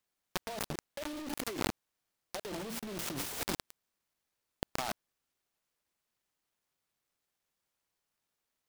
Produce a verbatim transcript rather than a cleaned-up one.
The only thing that a Muslim should see